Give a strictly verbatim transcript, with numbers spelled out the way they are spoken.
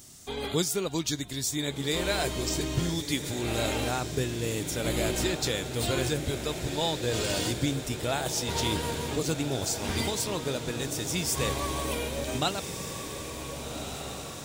Questa è la voce di Cristina Aguilera, questa è Beautiful, la bellezza ragazzi. E certo, per esempio Top Model, dipinti classici, cosa dimostrano? Dimostrano che la bellezza esiste, ma la